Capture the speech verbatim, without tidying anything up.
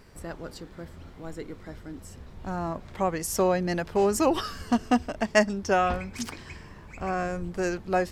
Is that what's your preference? Why is it your preference? Uh, probably soy menopausal and um, um, the low